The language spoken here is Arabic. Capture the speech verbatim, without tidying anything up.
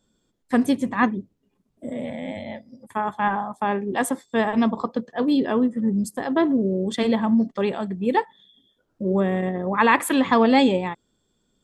فانتي بتتعبي. آه، ف- ف- فللأسف أنا بخطط قوي قوي في المستقبل وشايلة همه بطريقة كبيرة، و... وعلى عكس اللي حواليا يعني.